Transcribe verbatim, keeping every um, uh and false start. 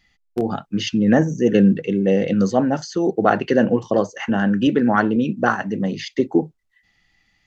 مش ننزّل ال ال النظام نفسه وبعد كده نقول خلاص إحنا هنجيب المُعلّمين بعد ما يشتكوا